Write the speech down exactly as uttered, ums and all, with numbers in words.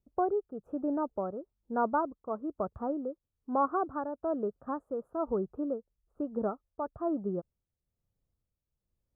ଏପରି କିଛିଦିନ ପରେ ନବାବ କହି ପଠାଇଲେ, ମହାଭାରତ ଲେଖା ଶେଷ ହୋଇଥିଲେ ଶୀଘ୍ର ପଠାଇ ଦିଅ।